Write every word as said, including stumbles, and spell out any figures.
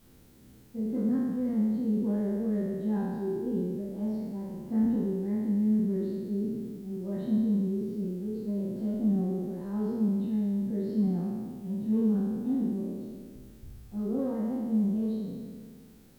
They could not guarantee where, where the jobs would be, but asked if I could come to the American University in Washington, D C, which they had taken over for housing and training personnel in three-month intervals. Although I had been engaged in